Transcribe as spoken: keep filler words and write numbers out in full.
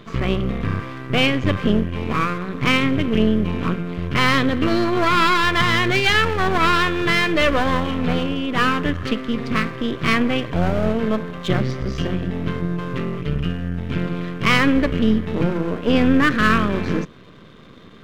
sleigh. There's a pink one and a green one and a blue one and a yellow one, and they're all made out of ticky-tacky and they all look just the same. And the people in the houses